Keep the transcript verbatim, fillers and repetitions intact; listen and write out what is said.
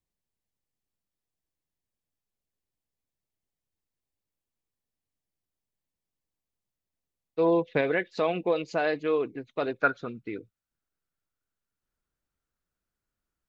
तो favourite song कौन सा है जो जिसको अधिकतर सुनती हो?